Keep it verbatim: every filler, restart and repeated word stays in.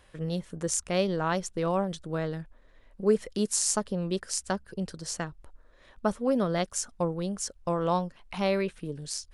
Underneath the scale lies the orange dweller, with its sucking beak stuck into the sap, but with no legs or wings or long, hairy phylus.